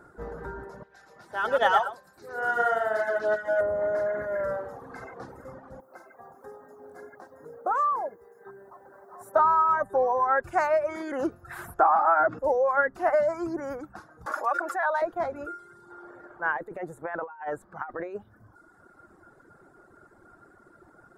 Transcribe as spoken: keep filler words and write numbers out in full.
Sound it out. Boom! Star for Katie. Star for Katie. Welcome to L A, Katie. Nah, I think I just vandalized property.